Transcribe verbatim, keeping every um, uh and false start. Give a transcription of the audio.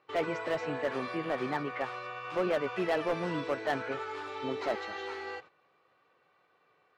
calles tras interrumpir la dinámica. Voy a decir algo muy importante, muchachos.